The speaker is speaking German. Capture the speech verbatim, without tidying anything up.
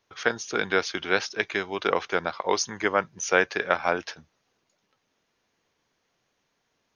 Fenster in der Südwestecke wurde auf der nach außen gewandten Seite erhalten.